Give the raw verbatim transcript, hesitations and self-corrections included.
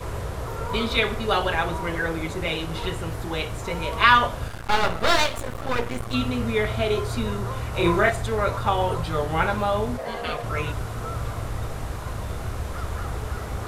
Didn't share with you all what I was wearing earlier today. It was just some sweats to head out. Uh, but for this evening, we are headed to a restaurant called Geronimo. Great.